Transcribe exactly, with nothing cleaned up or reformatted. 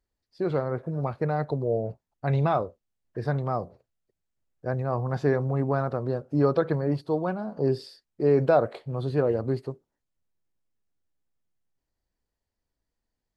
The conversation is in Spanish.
Sí, o sea, es como más que nada como animado, es animado, es animado, es una serie muy buena también. Y otra que me he visto buena es eh, Dark, no sé si la hayas visto.